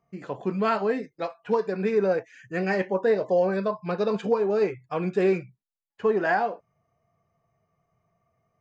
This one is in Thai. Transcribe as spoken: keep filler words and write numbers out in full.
ขอบคุณมากเว้ยเราช่วยเต็มที่เลยยังไงโปเต้กับโฟมันก็ต้องมันก็ต้องช่วยเว้ยเอาจริงๆช่วยอยู่แล้ว